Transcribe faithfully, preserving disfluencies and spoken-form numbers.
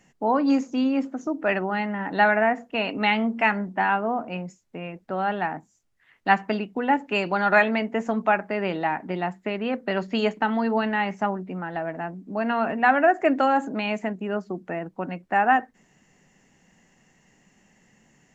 Oye, sí, está súper buena. La verdad es que me ha encantado este, todas las, las películas que, bueno, realmente son parte de la, de la serie, pero sí, está muy buena esa última, la verdad. Bueno, la verdad es que en todas me he sentido súper conectada.